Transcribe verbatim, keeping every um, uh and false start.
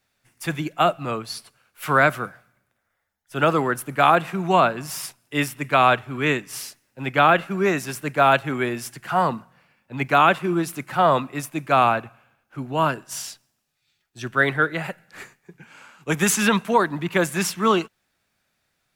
to the utmost forever. So in other words, the God who was is the God who is. And the God who is is the God who is to come. And the God who is to come is the God who was. Does your brain hurt yet? Like, this is important because this really,